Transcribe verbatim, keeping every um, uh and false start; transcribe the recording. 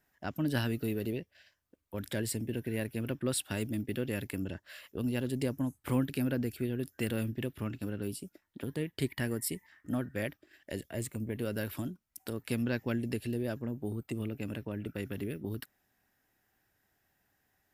ଆପଣ ଯାହା ବି କହିପାରିବେ। अड़चाश MP rear camera plus five MP rear camera और यार जब आप फ्रंट कैमेरा देखिए जो तेरह एमपी फ्रंट कैमेरा रही जो ठीक ठाक अच्छी not bad as as compare to other phone. तो कैमेरा क्वालिटी देखले भी आप बहुत ही भल कैमेरा क्वालिटी पाइपर बहुत